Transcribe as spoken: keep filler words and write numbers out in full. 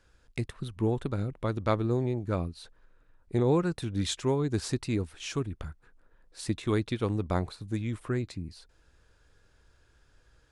It was brought about by the Babylonian gods in order to destroy the city of Shurippak, situated on the banks of the Euphrates.